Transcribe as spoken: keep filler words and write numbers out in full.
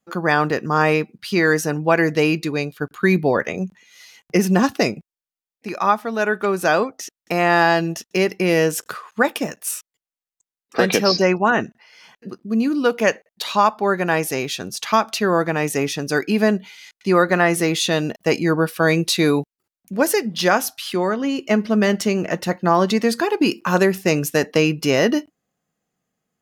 around at my peers and what are they doing for pre-boarding is nothing. The offer letter goes out and it is crickets, crickets until day one. When you look at top organizations, top tier organizations, or even the organization that you're referring to, was it just purely implementing a technology? There's got to be other things that they did